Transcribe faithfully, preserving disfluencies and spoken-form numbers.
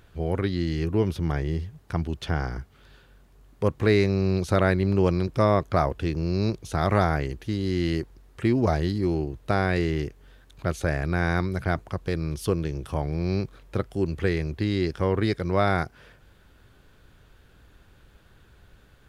โหรีร่วมสมัยกัมพูชาบทเพลงสาหร่ายนิ่มนวลนั้นก็กล่าวถึงสาหร่ายที่พลิ้วไหวอยู่ใต้กระแสน้ำนะครับก็เป็นส่วนหนึ่งของตระกูลเพลงที่เขาเรียกกันว่า